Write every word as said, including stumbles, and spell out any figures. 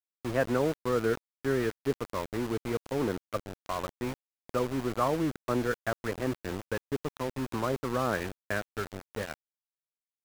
He had no further serious difficulty with the opponents of his policy, though he was always under apprehension that difficulties might arise after his death.